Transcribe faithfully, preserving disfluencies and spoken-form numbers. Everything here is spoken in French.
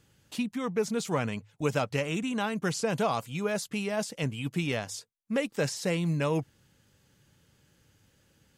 Keep your business running with up to eighty-nine percent off U S P S and U P S. Make the same no